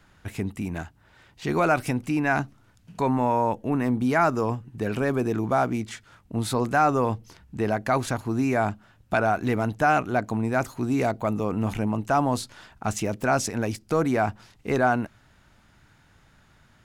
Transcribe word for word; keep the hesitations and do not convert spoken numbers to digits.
Argentina. Llegó a la Argentina como un enviado del Rebbe de Lubavitch, un soldado de la causa judía para levantar la comunidad judía. Cuando nos remontamos hacia atrás en la historia, eran